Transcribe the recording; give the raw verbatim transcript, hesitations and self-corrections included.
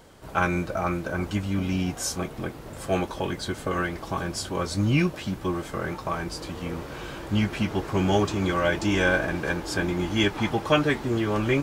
and and and give you leads, like like former colleagues referring clients to us, new people referring clients to you, new people promoting your idea and and sending you here, people contacting you on LinkedIn.